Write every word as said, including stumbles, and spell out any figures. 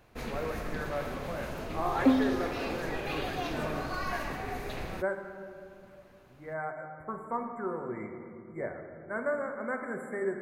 Why do I care about the plan? Uh, I care about the that, yeah, perfunctorily, yeah. Now, no, no, I'm not going to say that